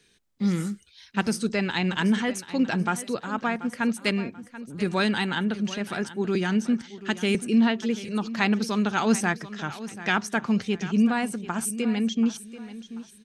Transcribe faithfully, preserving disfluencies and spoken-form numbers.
Mhm. Hattest du denn einen Anhaltspunkt, an was du arbeiten kannst? Denn wir wollen einen anderen Chef als Bodo Jansen, hat ja jetzt inhaltlich noch keine besondere Aussagekraft. Gab es da konkrete Hinweise, was den Menschen nicht